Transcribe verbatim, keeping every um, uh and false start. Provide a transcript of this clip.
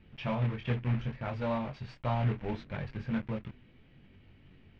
Čau, nebo ještě k tomu předcházela cesta do Polska, jestli se nepletu.